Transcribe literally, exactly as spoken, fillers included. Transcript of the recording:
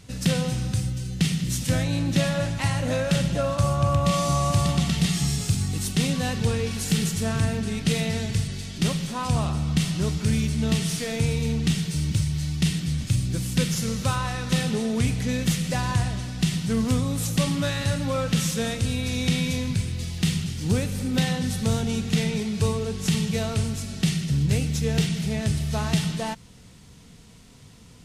Stranger at her door. It's been that way since time began. No power, no greed, no shame. The fit survive and the weakest die. The rules for man were the same. With man's money came bullets and guns. Nature can't fight that.